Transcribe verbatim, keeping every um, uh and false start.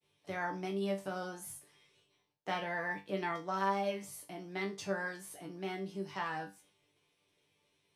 There are many of those that are in our lives, and mentors and men who have